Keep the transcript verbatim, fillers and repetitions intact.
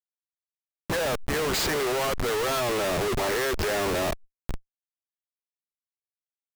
Yeah, if you ever see me walking around uh, with my hair down, uh,